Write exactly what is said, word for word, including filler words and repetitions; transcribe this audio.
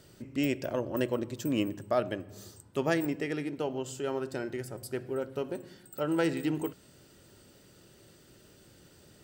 পেট আরও অনেক অনেক কিছু নিয়ে নিতে পারবেন। তো ভাই নিতে গেলে কিন্তু অবশ্যই আমাদের চ্যানেলটিকে সাবস্ক্রাইব করে রাখতে হবে, কারণ ভাই রিডিম কোড